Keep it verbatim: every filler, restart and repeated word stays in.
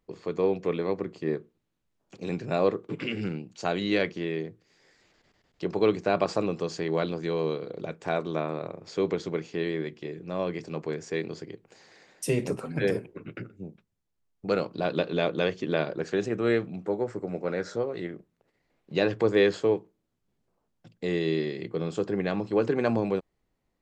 fue todo un problema porque el entrenador sabía que, que un poco lo que estaba pasando, entonces igual nos dio la charla súper, súper heavy de que no, que esto no puede ser, no sé qué. Sí, Entonces, totalmente. bueno, la, la, la, la vez que- la- la experiencia que tuve un poco fue como con eso y ya después de eso, eh, cuando nosotros terminamos, igual terminamos en buen